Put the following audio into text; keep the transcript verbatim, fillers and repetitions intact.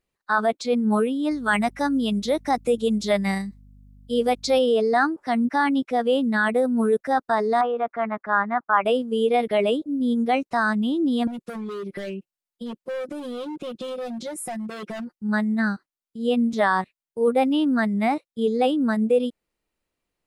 அவற்றின் மொழியில் வணக்கம் என்று கத்துகின்றன. இவற்றை எல்லாம் கண்காணிக்கவே நாடு முழுக்க பல்லாயிரக்கணக்கான படை வீரர்களை நீங்கள் தானே நியமித்துள்ளீர்கள். இப்போது ஏன் திடீரென்று சந்தேகம், மன்னா என்றார். உடனே மன்னர், இல்லை மந்திரி